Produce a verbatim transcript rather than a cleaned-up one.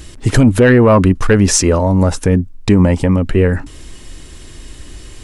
He couldn't very well be Privy Seal unless they do make him appear.